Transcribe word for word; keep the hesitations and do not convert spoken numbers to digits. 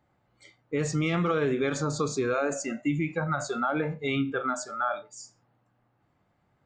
Es miembro de diversas sociedades científicas nacionales e internacionales.